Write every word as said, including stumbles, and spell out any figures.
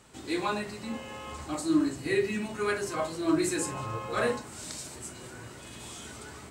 A one entity, autosomal recessive. Hereditary removed chromatids, autosomal recessive. Got it?